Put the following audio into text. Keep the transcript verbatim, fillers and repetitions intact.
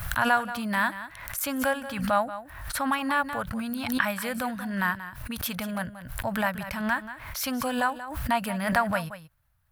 अलाउद्दीनआ single द्वीपआव समायना पद्मिनी आइजो दं होनना मिथिदोंमोन अब्ला बिथाङा सिंघलआव नागिरनो दावबायो।